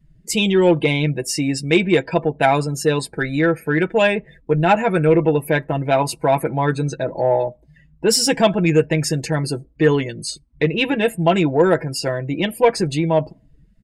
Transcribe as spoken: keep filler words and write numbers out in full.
fifteen-year-old game that sees maybe a couple thousand sales per year free-to-play would not have a notable effect on Valve's profit margins at all. This is a company that thinks in terms of billions. And even if money were a concern, the influx of Gmod